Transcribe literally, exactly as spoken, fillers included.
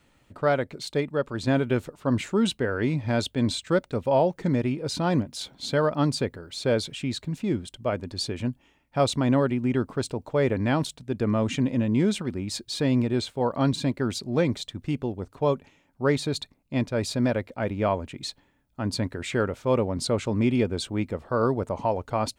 The Democratic state representative from Shrewsbury has been stripped of all committee assignments. Sarah Unsicker says she's confused by the decision. House Minority Leader Crystal Quaid announced the demotion in a news release, saying it is for Unsicker's links to people with, quote, racist, anti-Semitic ideologies. Unsicker shared a photo on social media this week of her with a Holocaust